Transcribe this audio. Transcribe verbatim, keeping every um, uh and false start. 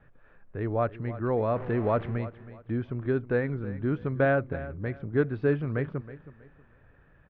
They watch me grow up. They watch me do some good things and do some bad things. Make some good decisions. Make some